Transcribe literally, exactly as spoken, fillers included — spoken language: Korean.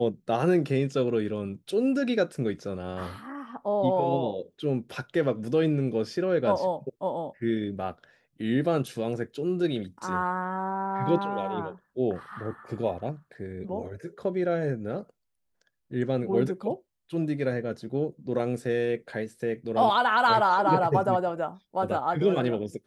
어, 나는 개인적으로 이런 쫀득이 같은 거 있잖아. 아, 어어어. 이거 좀 밖에 막 묻어 있는 거 싫어해가지고 어어. 어어. 그 막 일반 주황색 쫀득이 있지. 그거 좀 많이 아, 먹고 너 그거 알아? 그 뭐? 월드컵이라 해야 되나? 일반 월드컵 월드컵? 쫀디기라 해가지고 노란색, 갈색, 어, 노란, 알아, 알아, 알아, 알아, 알아. 맞아, 맞아, 맞아. 맞아. 맞아, 아, 그거 많이 맞아. 먹었어.